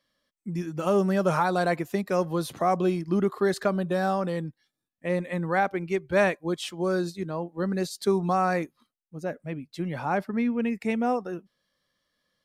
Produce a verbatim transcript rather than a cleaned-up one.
the, the only other highlight I could think of was probably Ludacris coming down and and and rap and Get Back, which was, you know, reminiscent to my, was that maybe junior high for me when it came out? The,